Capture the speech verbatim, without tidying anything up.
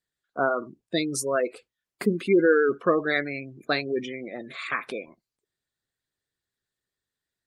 um, things like computer programming, languaging, and hacking.